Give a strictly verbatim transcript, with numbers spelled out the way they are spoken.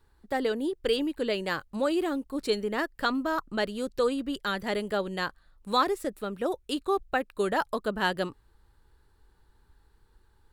కోల్కతాలోని ప్రేమికులైన మొయిరాంగ్కు చెందిన ఖంబా మరియు తోయిబీ ఆధారంగా ఉన్న వారసత్వంలో ఇకోప్ పట్ కూడా ఒక భాగం.